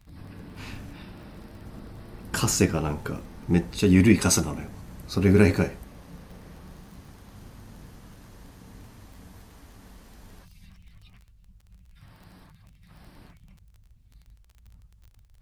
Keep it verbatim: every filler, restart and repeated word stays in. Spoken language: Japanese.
カセがなんかめっちゃ緩いカセなのよ。それぐらいかい。